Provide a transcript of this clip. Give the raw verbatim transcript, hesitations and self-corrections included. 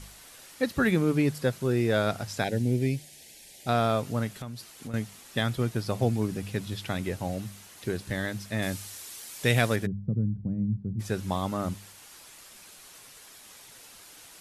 It's a pretty good movie. It's definitely uh, a sadder movie uh, when it comes when it down to it, because the whole movie the kid's just trying to get home to his parents, and they have like the southern twang. So he says "mama."